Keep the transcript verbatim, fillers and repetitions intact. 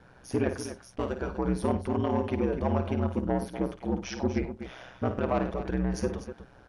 Silex, ТДК Хоризонт, Турново, Кибеде, домакин на фудбалскиот клуб Шкупи, надпреварите од тринаесет